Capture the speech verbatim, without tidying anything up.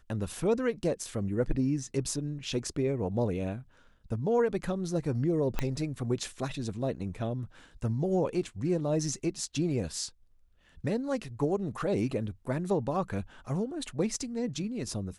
And the further it gets from Euripides, Ibsen, Shakespeare, or Molière, the more it becomes like a mural painting from which flashes of lightning come, the more it realizes its genius. Men like Gordon Craig and Granville Barker are almost wasting their genius on the